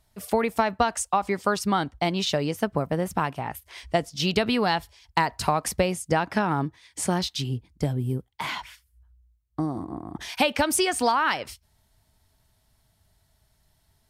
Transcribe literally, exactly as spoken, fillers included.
forty-five bucks off your first month, and you show your support for this podcast. That's G W F at Talkspace.com slash G W F. Oh. Hey, come see us live.